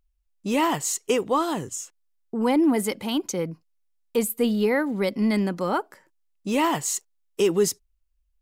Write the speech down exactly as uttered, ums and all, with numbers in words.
Yes, it was. When was it painted? Is the year written in the book? Yes, it was